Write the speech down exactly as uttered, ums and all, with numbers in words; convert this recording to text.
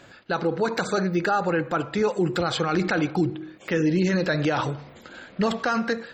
La propuesta fue criticada por el partido ultranacionalista Likud, que dirige Netanyahu. No obstante,